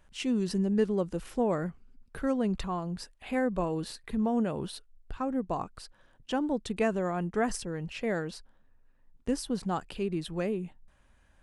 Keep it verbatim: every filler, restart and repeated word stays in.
shoes in the middle of the floor, curling tongs, hair bows, kimonos, powder box, jumbled together on dresser and chairs. This was not Katie's way.